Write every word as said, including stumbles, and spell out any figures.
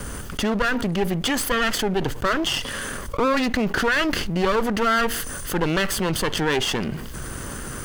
toolbar to give it just that extra bit of punch, or you can crank the overdrive for the maximum saturation.